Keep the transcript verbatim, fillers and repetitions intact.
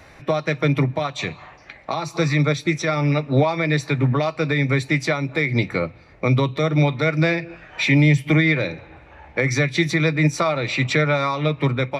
Toate pentru pace. Astăzi investiția în oameni este dublată de investiția în tehnică, în dotări moderne și în instruire. Exercițiile din țară și cele alături de